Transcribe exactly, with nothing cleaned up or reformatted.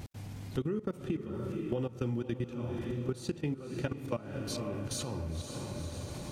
A group of people, one of them with a guitar, was sitting by the campfire singing songs.